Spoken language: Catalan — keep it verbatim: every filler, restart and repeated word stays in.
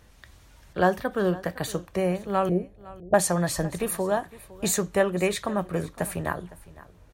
L'altre producte que s'obté, l'oli, passa a una centrífuga i s'obté el greix com a producte final.